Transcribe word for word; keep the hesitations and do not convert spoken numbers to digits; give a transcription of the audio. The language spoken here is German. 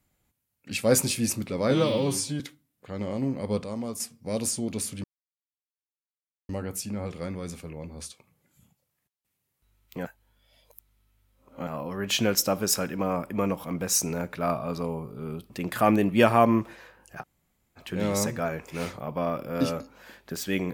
Ich weiß nicht, wie es mittlerweile mhm. aussieht, keine Ahnung, aber damals war das so, dass du die Magazine halt reihenweise verloren hast. Ja. Ja, Original Stuff ist halt immer, immer noch am besten, ne? Klar, also äh, den Kram, den wir haben, ja, natürlich ja. ist der geil, ne? Aber äh, ich, deswegen,